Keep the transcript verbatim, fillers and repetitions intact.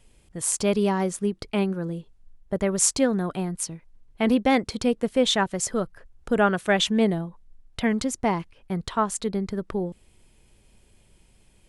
The steady eyes leaped angrily, but there was still no answer, and he bent to take the fish off his hook, put on a fresh minnow, turned his back, and tossed it into the pool.